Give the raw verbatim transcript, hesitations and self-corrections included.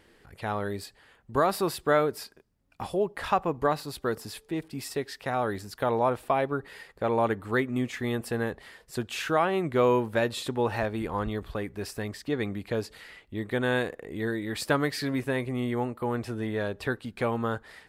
calories. Brussels sprouts, a whole cup of Brussels sprouts is fifty-six calories. It's got a lot of fiber, got a lot of great nutrients in it. So try and go vegetable heavy on your plate this Thanksgiving, because you're gonna your your stomach's gonna be thanking you. You won't go into the uh, turkey coma,